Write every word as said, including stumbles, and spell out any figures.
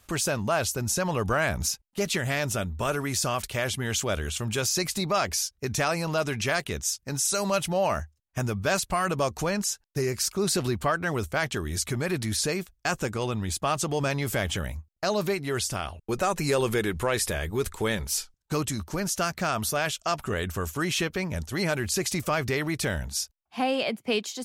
percent less than similar brands. Get your hands on buttery soft cashmere sweaters from just sixty bucks, Italian leather jackets, and so much more. And the best part about Quince, they exclusively partner with factories committed to safe, ethical, and responsible manufacturing. Elevate your style without the elevated price tag with Quince. Go to quince.com slash upgrade for free shipping and three sixty-five day returns. Hey, it's Paige